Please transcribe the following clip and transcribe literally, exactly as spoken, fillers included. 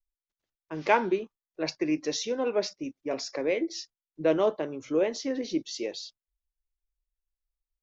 En canvi, l'estilització en el vestit i els cabells denoten influències egípcies.